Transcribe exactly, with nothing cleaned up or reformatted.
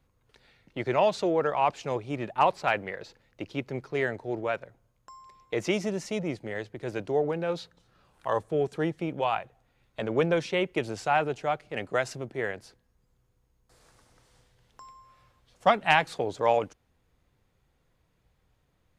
You can also order optional heated outside mirrors to keep them clear in cold weather. It's easy to see these mirrors because the door windows are a full three feet wide, and the window shape gives the side of the truck an aggressive appearance. Front axles are all